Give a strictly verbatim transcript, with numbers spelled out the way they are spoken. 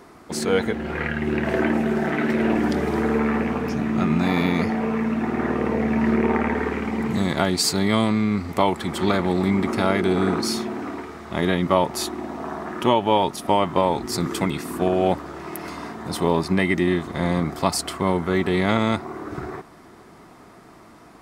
circuit. And there, yeah, A C on, voltage level indicators, eighteen volts, twelve volts, five volts and twenty-four, as well as negative and plus twelve V D R.